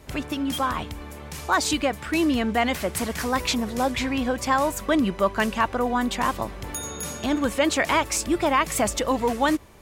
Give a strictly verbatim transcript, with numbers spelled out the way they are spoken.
everything you buy. Plus, you get premium benefits at a collection of luxury hotels when you book on Capital One Travel. And with Venture X, you get access to over one